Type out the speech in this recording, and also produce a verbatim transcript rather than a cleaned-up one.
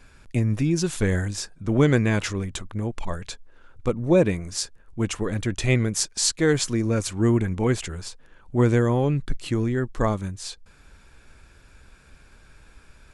In these affairs, the women naturally took no part, but weddings, which were entertainments scarcely less rude and boisterous, were their own peculiar province.